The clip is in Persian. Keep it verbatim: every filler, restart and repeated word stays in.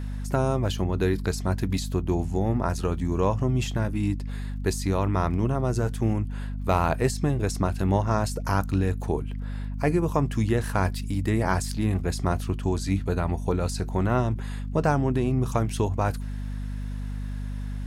هستم و شما دارید قسمت بیست و دو از رادیو راه رو میشنوید. بسیار ممنونم ازتون و اسم این قسمت ما هست عقل کل. اگه بخوام توی یه خط ایده اصلی این قسمت رو توضیح بدم و خلاصه کنم، ما در مورد این میخوایم صحبت